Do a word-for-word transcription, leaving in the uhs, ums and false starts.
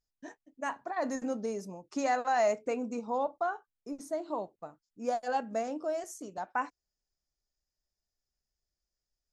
Na praia de nudismo, que ela é, tem de roupa e sem roupa. E ela é bem conhecida. A parte